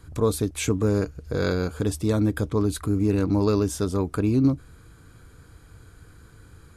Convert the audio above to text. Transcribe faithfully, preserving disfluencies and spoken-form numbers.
просить, щоб християни католицької віри молилися за Україну.